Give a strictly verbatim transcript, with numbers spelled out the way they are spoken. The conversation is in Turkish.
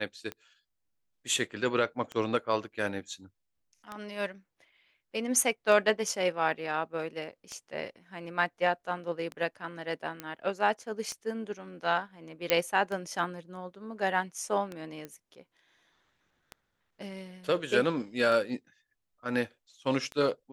Hepsi bir şekilde bırakmak zorunda kaldık yani hepsini. Anlıyorum. Benim sektörde de şey var ya böyle işte hani maddiyattan dolayı bırakanlar edenler. Özel çalıştığın durumda hani bireysel danışanların olduğu mu garantisi olmuyor ne yazık ki. Ee, Tabii be- canım ya, i- hani sonuçta